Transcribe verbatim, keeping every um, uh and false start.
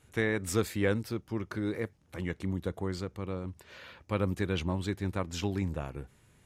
até desafiante, porque é, tenho aqui muita coisa para, para meter as mãos e tentar deslindar.